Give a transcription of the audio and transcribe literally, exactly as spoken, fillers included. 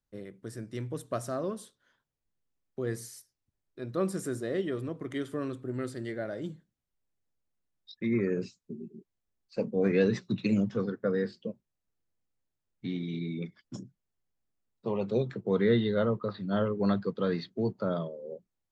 eh, pues en tiempos pasados, pues entonces es de ellos, ¿no? Porque ellos fueron los primeros en llegar ahí. Sí, este, se podría discutir mucho acerca de esto y sobre todo que podría llegar a ocasionar alguna que otra disputa o